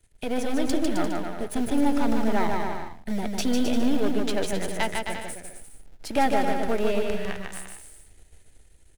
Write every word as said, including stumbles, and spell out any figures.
It is only to be hoped that something will come of it all, and that T and E will be chosen as experts, together with forty-eight perhaps.